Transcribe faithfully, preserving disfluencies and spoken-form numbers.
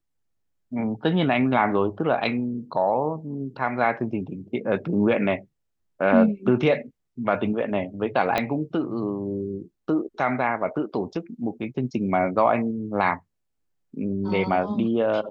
Ừ, tất nhiên là anh làm rồi, tức là anh có tham gia chương trình tình thiện, ờ, tình nguyện này, Ừ. ờ, từ thiện và tình nguyện này, với cả là anh cũng tự tự tham gia và tự tổ chức một cái chương trình mà do anh làm, ừ, để mà Ờ. đi ờ,